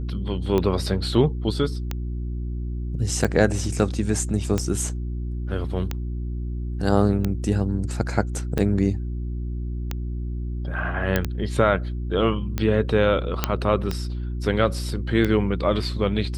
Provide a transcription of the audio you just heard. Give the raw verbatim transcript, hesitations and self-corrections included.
Wo, oder was denkst du? Wo es ist? Ich sag ehrlich, ich glaube, die wissen nicht, was es ist. Ja, warum? Ja, die haben verkackt irgendwie. Nein, ich sag, äh, wie hätte Katar das sein ganzes Imperium mit alles oder nichts